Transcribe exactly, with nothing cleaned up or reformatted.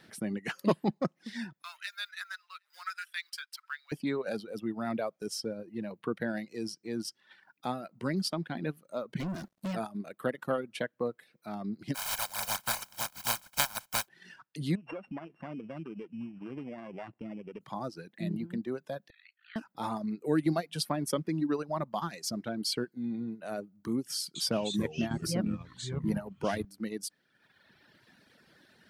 next thing to go. oh, and then and then look, one other thing to, to bring with you as as we round out this, uh, you know, preparing is is uh, bring some kind of uh, payment, yeah. um, a credit card, checkbook. Um, you know, you just might find a vendor that you really want to lock down with a deposit, and mm-hmm. you can do it that day. Um, or you might just find something you really want to buy. Sometimes certain uh, booths sell so, knickknacks yep. and yep. you know bridesmaids.